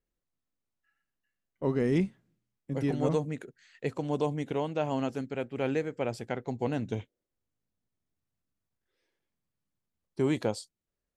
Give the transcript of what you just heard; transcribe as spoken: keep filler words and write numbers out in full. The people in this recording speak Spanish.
Ok, Es como entiendo. dos mic- es como dos microondas a una temperatura leve para secar componentes. ¿Te ubicas?